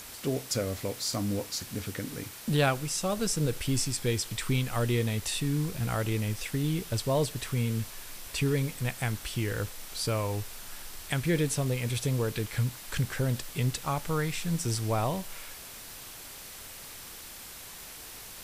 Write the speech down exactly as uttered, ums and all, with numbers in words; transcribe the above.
distort teraflops somewhat significantly. Yeah, we saw this in the P C space between R D N A two and R D N A three, as well as between Turing and Ampere. So Ampere did something interesting where it did con concurrent int operations as well.